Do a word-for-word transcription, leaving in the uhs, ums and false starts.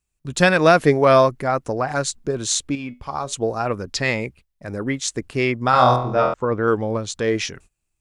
Lieutenant Leffingwell got the last bit of speed possible out of the tank, and they reached the cave mouth without further molestation.